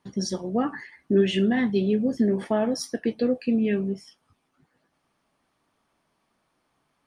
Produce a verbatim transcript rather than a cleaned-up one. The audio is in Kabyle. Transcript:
tzeɣwa n ujmaɛ di yiwet n ufares tapitrukimyawit.